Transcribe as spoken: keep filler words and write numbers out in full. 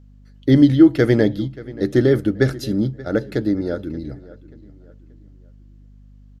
Emilio Cavenaghi est élève de Bertini à l'Accademia de Milan.